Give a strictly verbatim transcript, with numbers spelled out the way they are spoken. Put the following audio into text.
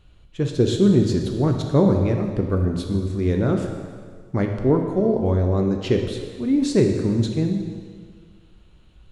Just as soon as it's once going, it ought to burn smoothly enough. Might pour coal oil on the chips. What do you say, Coonskin?